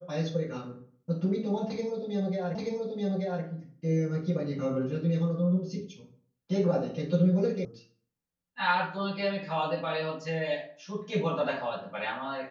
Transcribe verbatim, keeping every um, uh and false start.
পায়েস করে খাওয়াবো। তো তুমি তোমার থেকে হলো তুমি আমাকে আর থেকে হলো তুমি আমাকে আর কি কে- মানে কি বানিয়ে খাওয়াবে বলেছো? তুমি এখন নতুন নতুন শিখছো। কেক বাদে, কেক তো তুমি বলে কেক। আর তোমাকে আমি খাওয়াতে পারি হচ্ছে শুটকি ভর্তাটা খাওয়াতে পারি আমার